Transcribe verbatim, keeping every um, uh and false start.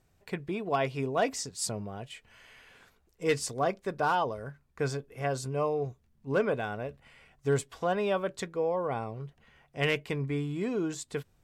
could be why he likes it so much. It's like the dollar because it has no limit on it. There's plenty of it to go around, and it can be used to